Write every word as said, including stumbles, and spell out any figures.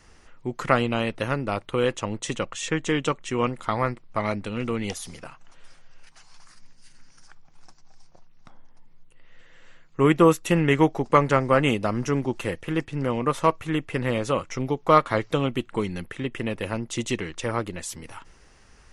우크라이나에 대한 나토의 정치적, 실질적 지원 강화 방안 등을 논의했습니다. 로이드 오스틴 미국 국방장관이 남중국해, 필리핀명으로 서필리핀해에서 중국과 갈등을 빚고 있는 필리핀에 대한 지지를 재확인했습니다.